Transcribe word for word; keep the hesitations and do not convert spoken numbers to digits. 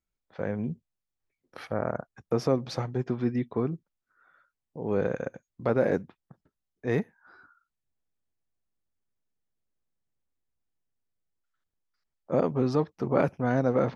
فاهمني؟ فاتصل بصاحبته فيديو كول، وبدأت. ايه؟ اه بالظبط، بقت معانا بقى